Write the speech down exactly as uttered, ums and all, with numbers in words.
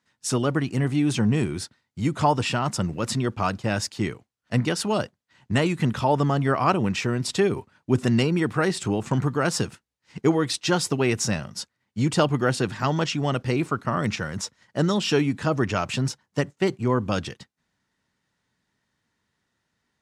Celebrity interviews or news, you call the shots on what's in your podcast queue. And guess what? Now you can call them on your auto insurance too with the Name Your Price tool from Progressive. It works just the way it sounds. You tell Progressive how much you want to pay for car insurance, and they'll show you coverage options that fit your budget.